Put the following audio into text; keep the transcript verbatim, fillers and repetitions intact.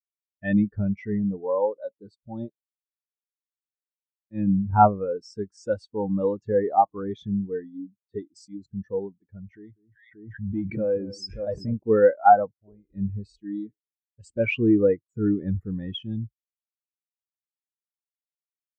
any country in the world at this point and have a successful military operation where you take seize control of the country, because I think we're at a point in history, especially like through information,